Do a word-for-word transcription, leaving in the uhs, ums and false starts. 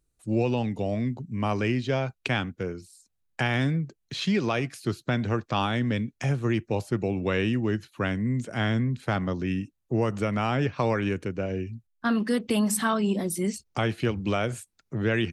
Wollongong, Malaysia campus. And she likes to spend her time in every possible way with friends and family. Wadzanai, how are you today? I'm good, thanks. How are you, Aziz? I feel blessed, very